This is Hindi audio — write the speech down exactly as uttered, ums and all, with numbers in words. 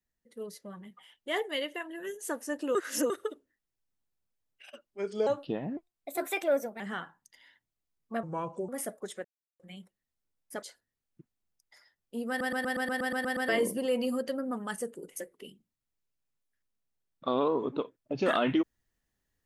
क्लोज कौन है? यार मेरे फैमिली में सबसे क्लोज हो। मतलब क्या है? सबसे क्लोज हूँ मैं। हाँ, मैं माँ को मैं सब कुछ पता नहीं, सब। इवन एडवाइस भी लेनी हो तो मैं मम्मा से पूछ सकती हूँ। ओह तो अच्छा, हाँ, आंटी